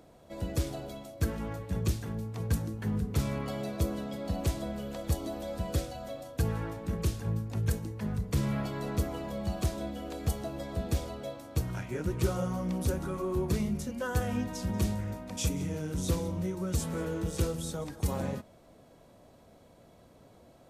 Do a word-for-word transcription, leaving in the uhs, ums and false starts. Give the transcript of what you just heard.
Hear the drums echoing tonight, and she hears only whispers of some quiet